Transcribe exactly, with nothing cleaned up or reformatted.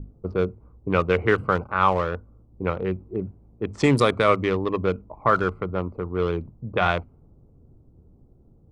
with it, you know, they're here for an hour, you know, it, it, it seems like that would be a little bit harder for them to really dive